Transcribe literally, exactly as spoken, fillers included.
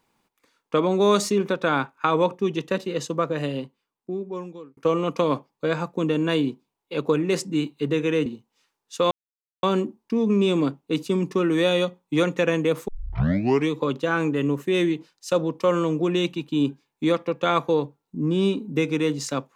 to bo ngo siltata ha waktuji tati e subaka he ɓuɓol ngol tolnoto ko e hakkunde nayi e ko lesɗi e degereji. so on tugnima e cimtol weeyo yontere nde fu wori ko jangde no fewi sabu tolno nguleki ki yottotako ni degereji sappo.